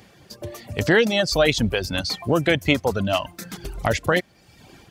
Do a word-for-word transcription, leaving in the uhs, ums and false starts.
If you're in the insulation business, we're good people to know. Our spray